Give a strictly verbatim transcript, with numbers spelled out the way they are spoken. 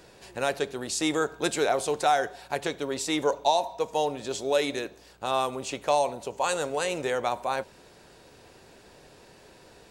And I took the receiver, literally, I was so tired, I took the receiver off the phone and just laid it um, when she called. And so finally I'm laying there about five.